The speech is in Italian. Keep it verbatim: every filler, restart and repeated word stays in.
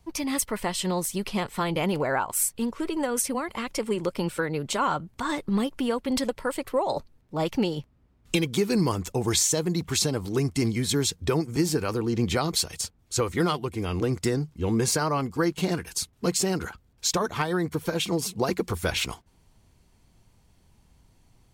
LinkedIn has professionals you can't find anywhere else, including those who aren't actively looking for a new job, but might be open to the perfect role, like me. In a given month, over seventy percent of LinkedIn users don't visit other leading job sites. So if you're not looking on LinkedIn, you'll miss out on great candidates, like Sandra. Start hiring professionals like a professional.